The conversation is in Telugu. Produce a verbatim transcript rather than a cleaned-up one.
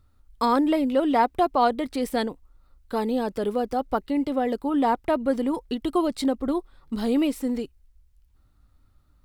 ఆన్లైన్లో ల్యాప్టాప్ ఆర్డర్ చేసాను, కానీ ఆ తర్వాత పక్కింటి వాళ్ళకు ల్యాప్టాప్ బదులు ఇటుక వచ్చినప్పుడు భయమేసింది.